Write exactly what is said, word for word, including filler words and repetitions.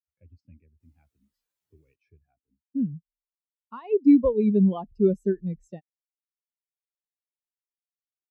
I just think everything happens the way it should happen. Hmm. I do believe in luck to a certain extent.